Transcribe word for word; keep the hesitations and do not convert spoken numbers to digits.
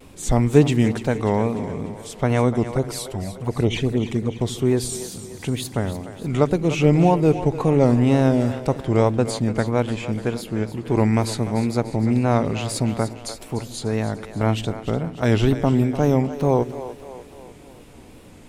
Sam wydźwięk tego wspaniałego tekstu w okresie Wielkiego Postu jest czymś wspaniałym. Dlatego, że młode pokolenie, to, które obecnie tak bardziej się interesuje kulturą masową, zapomina, że są tacy twórcy jak Brandstätter, a jeżeli pamiętają, to